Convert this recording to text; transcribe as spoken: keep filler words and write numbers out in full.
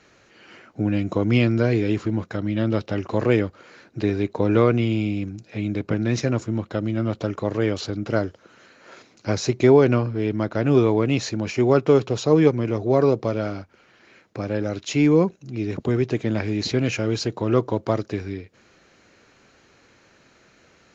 una encomienda, y de ahí fuimos caminando hasta el Correo. Desde Colón y, e Independencia nos fuimos caminando hasta el Correo Central. Así que bueno, eh, macanudo, buenísimo. Yo igual todos estos audios me los guardo para, para el archivo, y después viste que en las ediciones yo a veces coloco partes de